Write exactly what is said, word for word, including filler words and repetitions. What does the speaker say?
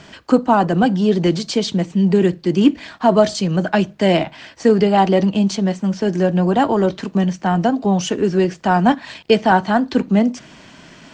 Köp adama Girdeci çeşmesini döretdi diýip habarçymyz aýtdy. Söwdegärleriň ençemesiniň sözlerine görä olar Türkmenistandan goňşy Özbegistana esasan türkmen